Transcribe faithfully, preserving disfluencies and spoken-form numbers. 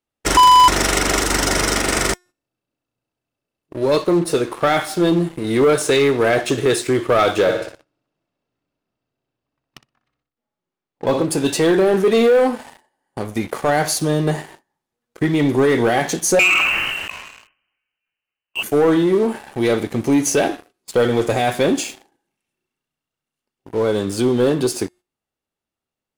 Welcome to the Craftsman U S A Ratchet History Project. Welcome to the teardown video of the Craftsman premium grade ratchet set. For you, we have the complete set, starting with the half inch. Go ahead and zoom in just to